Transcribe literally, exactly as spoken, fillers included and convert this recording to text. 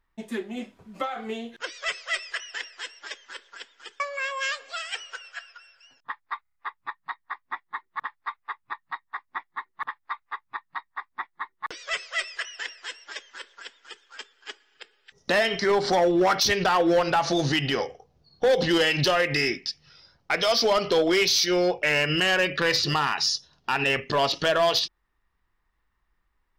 tèmi bá mi. Thank you for watching that wonderful video. Hope you enjoyed it. I just want to wish you a Merry Christmas and a prosperous